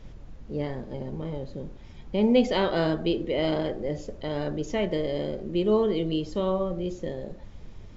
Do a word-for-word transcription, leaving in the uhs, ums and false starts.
Yeah, uh, mine also. Then next up, uh, be, uh, there's, uh, beside the below we saw this uh,